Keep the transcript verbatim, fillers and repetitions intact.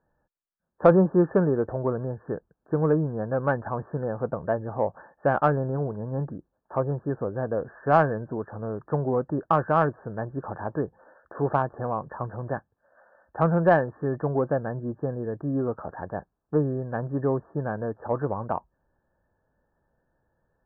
曹金熙顺利地通过了面试。经过了一年的漫长训练和等待之后，在二零零五年年底，曹金熙所在的十二人组成的中国第二十二次南极考察队出发前往长城站。长城站是中国在南极建立的第一个考察站，位于南极洲西南的乔治王岛。